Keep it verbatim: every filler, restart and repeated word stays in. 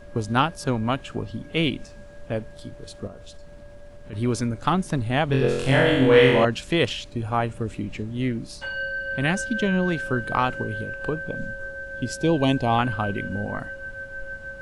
It was not so much what he ate that the keepers grudged, but he was in the constant habit of carrying away large fish to hide for future use, and as he generally forgot where he had put them, he still went on hiding more.